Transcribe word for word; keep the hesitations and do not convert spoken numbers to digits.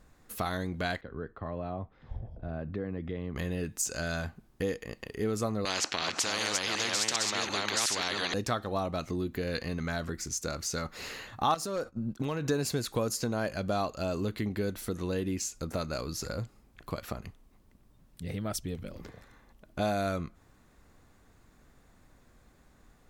firing back at Rick Carlisle uh, during a game, and it's uh, it it was on their last pod. So anyway, they're just talking about Lamar swagger. They talk a lot about the Luka and the Mavericks and stuff. So also one of Dennis Smith's quotes tonight about uh, looking good for the ladies. I thought that was uh, quite funny. Yeah, he must be available. Um.